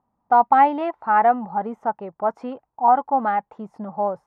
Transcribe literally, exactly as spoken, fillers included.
तपाईँले फारम भरिसकेपछि अर्कोमा थिच्नुहोस्।